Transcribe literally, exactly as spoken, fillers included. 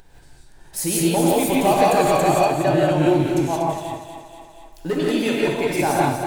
See, See most people talk, talk, talk, talk, talk, we don't know you talk. Let me give you a quick example.